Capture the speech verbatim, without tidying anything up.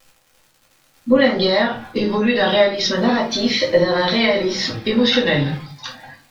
Bollinger évolue d'un réalisme narratif vers un réalisme émotionnel.